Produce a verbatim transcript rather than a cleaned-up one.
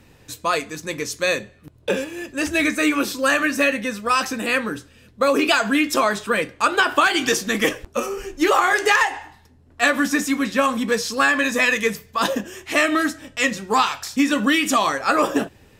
Spite, this nigga sped. This nigga said he was slamming his head against rocks and hammers. Bro, he got retard strength. I'm not fighting this nigga. You heard that? Ever since he was young, he been slamming his head against hammers and rocks. He's a retard. I don't...